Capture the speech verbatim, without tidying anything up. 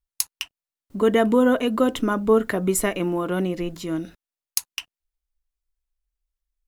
Godaboro e got mabor kabisa e Muhoroni Region.